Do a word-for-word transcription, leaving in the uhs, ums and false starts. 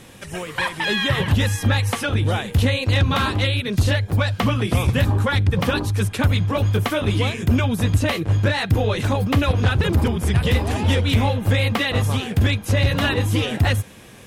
Boy, baby. Hey, yo, get smacked silly. Right. Kane M I A and check Wet Willie. Uh. That cracked the Dutch cause Curry broke the Philly. What? Nose at ten, bad boy. Oh no, not them dudes again. Yeah, we hold vendettas. Yeah. Big ten letters. Yeah. S